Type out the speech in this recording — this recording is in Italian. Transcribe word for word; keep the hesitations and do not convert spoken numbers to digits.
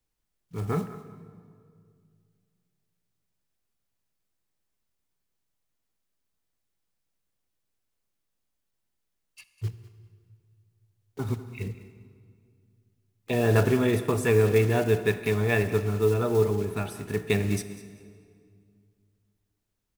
Ah, ok. Eh, la prima risposta che avrei dato è perché magari tornato da lavoro vuole farsi tre piani di